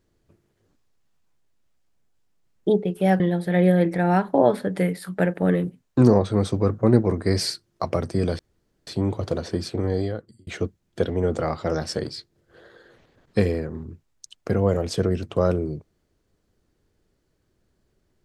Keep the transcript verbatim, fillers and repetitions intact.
¿Y te queda con los horarios del trabajo o se te superponen? No, se me superpone porque es a partir de las cinco hasta las seis y media y yo termino de trabajar a las seis. Em, pero bueno, al ser virtual